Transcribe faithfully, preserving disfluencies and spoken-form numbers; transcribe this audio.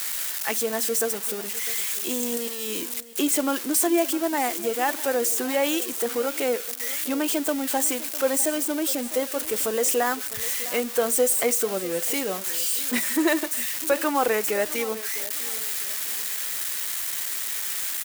aquí en las fiestas de octubre. Y, y se me, no sabía que iban a llegar, pero estuve ahí y te juro que yo me engento muy fácil. Pero esta vez no me engenté porque fue el slam, entonces estuvo divertido. Fue como recreativo.